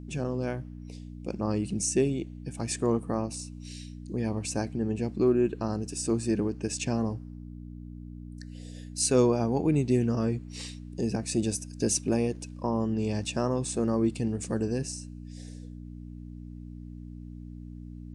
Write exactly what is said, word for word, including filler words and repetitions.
channel there. But now you can see, if I scroll across, we have our second image uploaded and it's associated with this channel. So uh, what we need to do now is actually just display it on the uh, channel. So now we can refer to this